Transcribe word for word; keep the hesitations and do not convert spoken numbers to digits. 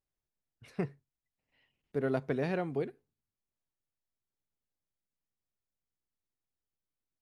Pero las peleas eran buenas.